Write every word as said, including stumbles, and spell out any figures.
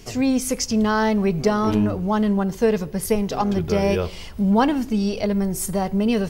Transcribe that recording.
three sixty-nine, we're down mm. one and one third of a percent on the day. day yeah. One of the elements that many of the